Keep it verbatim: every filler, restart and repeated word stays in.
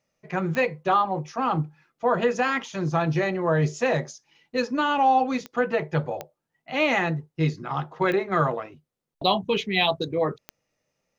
convict Donald Trump for his actions on January sixth is not always predictable, and he's not quitting early. Don't push me out the door.